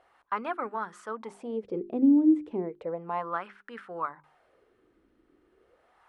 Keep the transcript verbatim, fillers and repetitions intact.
I never was so deceived in anyone's character in my life before.